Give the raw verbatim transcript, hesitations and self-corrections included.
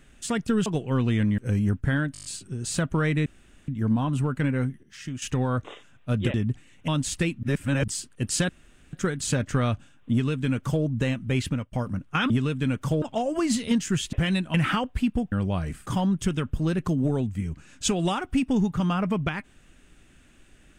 It's like there was a struggle early in your, uh, your parents uh, separated. Your mom's working at a shoe store, adopted yeah. on state defense, et cetera, et cetera. You lived in a cold, damp basement apartment. I'm, you lived in a cold, always interested, dependent on how people in their life come to their political worldview. So a lot of people who come out of a back